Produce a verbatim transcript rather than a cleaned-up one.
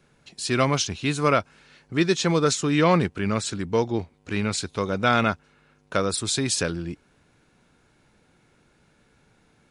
siromašnih izvora, vidjet ćemo da su i oni prinosili Bogu prinose toga dana kada su se iselili.